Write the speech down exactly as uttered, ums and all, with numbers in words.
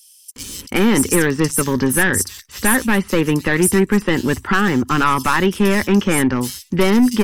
And irresistible desserts. Start by saving thirty-three percent with Prime on all body care and candles. Then get